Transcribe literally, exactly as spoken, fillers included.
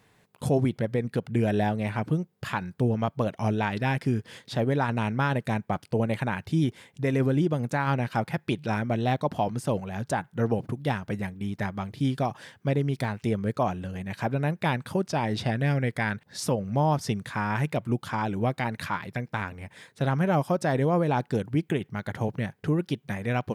โควิดไปเป็นเกือบเดือนแล้วไงครับเพิ่งผันตัวมาเปิดออนไลน์ได้คือใช้เวลานานมากในการปรับตัวในขณะที่ Delivery บางเจ้านะครับแค่ปิดร้านวันแรกก็พร้อมส่งแล้วจัดระบบทุกอย่างเป็นอย่างดีแต่บางที่ก็ไม่ได้มีการเตรียมไว้ก่อนเลยนะครับดังนั้นการเข้าใจ channel ในการส่งมอบสินค้าให้กับลูกค้าหรือว่าการขายต่างๆเนี่ยจะทำให้เราเข้าใจได้ว่าเวลาเกิดวิกฤตมากระทบเนี่ยธุรกิจไหนได้รับผ